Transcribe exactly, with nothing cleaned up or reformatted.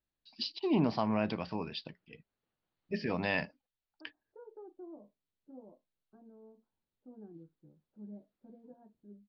七人の侍とかそうでしたっけ？ですよね。あ、そうそうそうそう。あの、そうなんですよ。それ、それがすっ